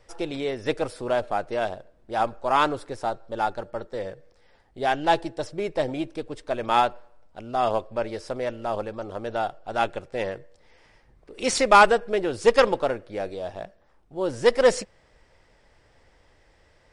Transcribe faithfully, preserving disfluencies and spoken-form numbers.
इसके लिए जिक्र सूरह फातिहा है, या हम कुरान उसके साथ मिलाकर पढ़ते हैं, या अल्लाह की तस्बीह तहमीद के कुछ कलिमात अल्लाह अकबर, ये समय अल्लाह लिमन हमिदा अदा करते हैं। तो इस इबादत में जो जिक्र मुकर्रर किया गया है वो जिक्र